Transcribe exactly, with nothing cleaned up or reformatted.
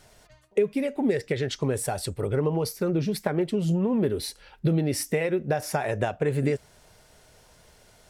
Eu queria que a gente começasse o programa mostrando justamente os números do Ministério da, da Previdência.